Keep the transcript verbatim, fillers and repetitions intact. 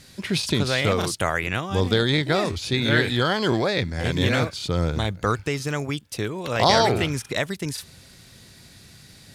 Interesting. Because I so, am a star, you know? Well, there you go. Yeah, See, you're, you're on your way, man. And, you, you know, know it's, uh, my birthday's in a week, too. Like, oh. everything's everything's